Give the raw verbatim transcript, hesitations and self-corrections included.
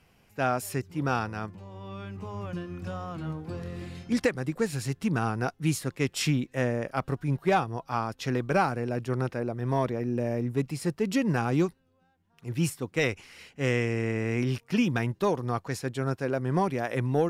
questa settimana. Il tema di questa settimana, visto che ci eh, appropinquiamo a celebrare la giornata della memoria il, il ventisette gennaio, visto che eh, il clima intorno a questa giornata della memoria è molto